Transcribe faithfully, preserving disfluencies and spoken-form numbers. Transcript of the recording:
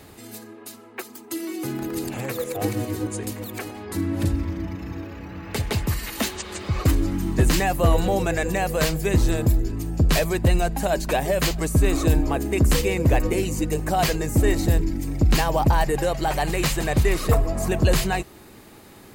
There's never a moment I never envisioned. Everything I touch got heavy precision. My thick skin got days you can cut an incision. Now I add it up like a Nathan addition. Sleepless night.